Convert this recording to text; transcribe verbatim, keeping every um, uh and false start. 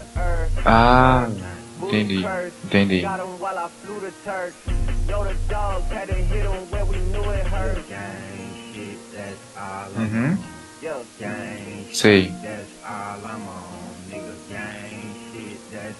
Ah, entendi, entendi. Uhum. Sei.